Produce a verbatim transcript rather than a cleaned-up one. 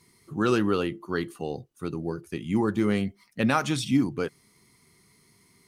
Really, really grateful for the work that you are doing, and not just you, but